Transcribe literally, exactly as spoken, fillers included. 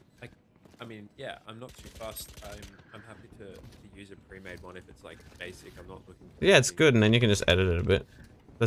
I, I mean, yeah, I'm not too fussed. I'm, I'm happy to, to use a pre-made one if it's like basic. I'm not looking for Yeah, it's good, and then you can just edit it a bit.